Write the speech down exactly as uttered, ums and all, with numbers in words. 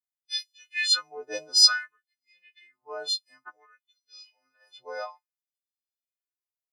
Activism within the cyber community was important to this one as well.